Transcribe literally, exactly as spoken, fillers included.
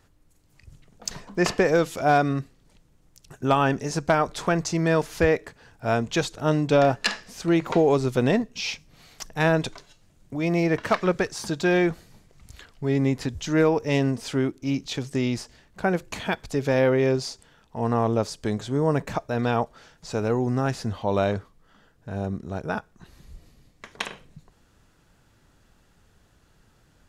This bit of um, lime is about twenty mil thick, um, just under three quarters of an inch, and we need a couple of bits to do. We need to drill in through each of these kind of captive areas on our love spoon, because we want to cut them out so they're all nice and hollow, um, like that.